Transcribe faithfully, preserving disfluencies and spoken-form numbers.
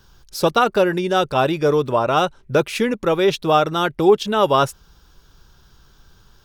સતાકર્ણીના કારીગરો દ્વારા દક્ષિણ પ્રવેશદ્વારના ટોચના વાસ્